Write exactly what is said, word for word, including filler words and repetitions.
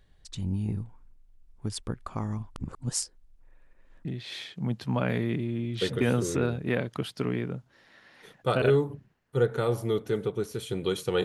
You, whispered Carl. Ixi, muito mais Bem densa, construída. yeah, construída. Pá, Uh, eu, por acaso, no tempo da PlayStation dois também